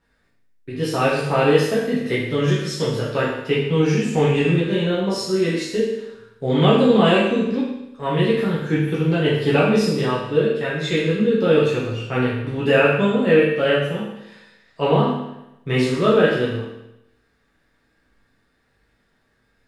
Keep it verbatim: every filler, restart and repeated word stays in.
Bir de sadece tarihi eser değil, teknoloji kısmı mesela. Ta- Teknoloji son yirmi yılda inanılmaz hızlı gelişti. Onlar da bunu ayak uydurup Amerikan kültüründen etkilenmesin diye halkları kendi şeylerini de dayatıyorlar. Hani bu dayatma mı? Evet, dayatma. Ama mecburlar belki de bu.